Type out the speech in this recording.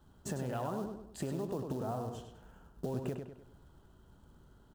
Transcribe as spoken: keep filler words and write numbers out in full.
se negaban siendo torturados, porque